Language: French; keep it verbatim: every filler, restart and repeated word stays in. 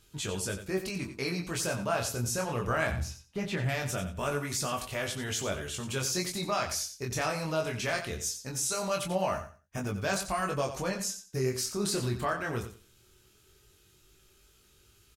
Essentials at fifty to eighty percent less than similar brands. Get your hands on buttery soft cashmere sweaters from just sixty bucks, Italian leather jackets, and so much more. And the best part about Quince, they exclusively partner with